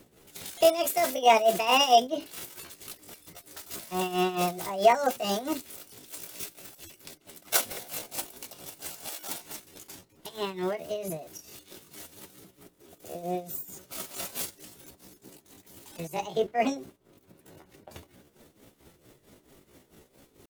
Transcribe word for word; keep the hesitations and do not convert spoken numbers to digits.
Okay, next up we got a bag and a yellow thing. And what is it? Is is that apron?